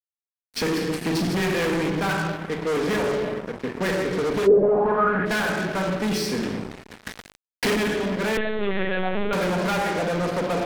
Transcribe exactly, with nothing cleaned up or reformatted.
Se, che ci chiede unità e coesione, perché questo ce lo chiedono in tanti, tantissimi, che nel congresso e nella vita democratica del nostro partito